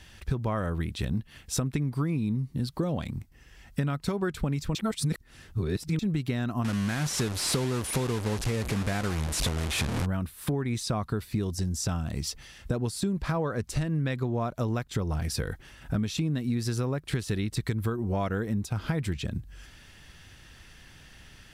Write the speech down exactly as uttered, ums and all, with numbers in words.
Pilbara region, something green is growing. In October twenty twenty, the began on a massive solar photovoltaic and battery installation, around forty soccer fields in size, that will soon power a ten megawatt electrolyzer, a machine that uses electricity to convert water into hydrogen.